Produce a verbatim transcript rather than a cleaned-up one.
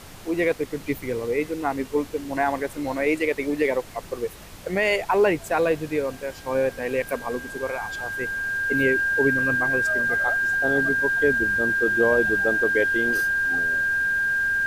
ওই জায়গাতে একটু ডিফিকাল্ট হবে। এই জন্য আমি বলতে মনে হয়, আমার কাছে মনে হয় এই জায়গা থেকে ওই জায়গায় আরো খারাপ করবে। মানে আল্লাহর ইচ্ছা, আল্লাহ যদি সহায় হয় তাহলে একটা ভালো কিছু করার আশা আছে। এ নিয়ে অভিনন্দন বাংলাদেশ টিমকে। পাকিস্তানের বিপক্ষে দুর্দান্ত জয়, দুর্দান্ত ব্যাটিং।